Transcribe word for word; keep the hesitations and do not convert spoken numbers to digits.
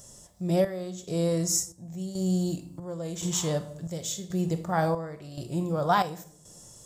Marriage is the relationship that should be the priority in your life.